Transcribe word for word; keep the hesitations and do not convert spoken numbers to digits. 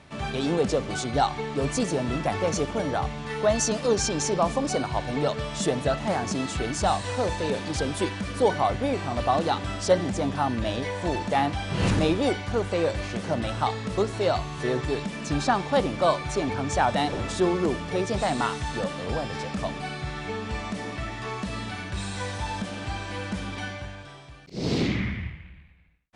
也因为这不是药，有季节敏感、代谢困扰、关心恶性细胞风险的好朋友，选择太阳星全效克菲尔益生菌，做好日常的保养，身体健康没负担。每日克菲尔，时刻美好 ，Good Feel Feel Good， 请上快点购健康下单，输入推荐代码有额外的折扣。